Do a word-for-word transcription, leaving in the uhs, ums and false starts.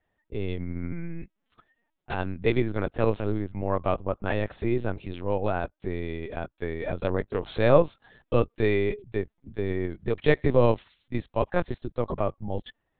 Um, and David is going to tell us a little bit more about what Nayax is and his role at the at the as director of sales. But the the the, the objective of this podcast is to talk about multi